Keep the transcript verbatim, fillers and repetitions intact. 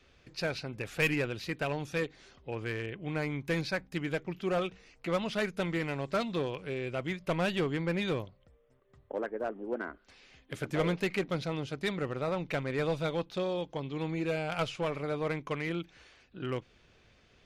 fechas de feria del siete al once o de una intensa actividad cultural que vamos a ir también anotando. Eh, David Tamayo, bienvenido. Hola, ¿qué tal? Muy buena. Efectivamente hay que ir pensando en septiembre, ¿verdad? Aunque a mediados de agosto, cuando uno mira a su alrededor en Conil, lo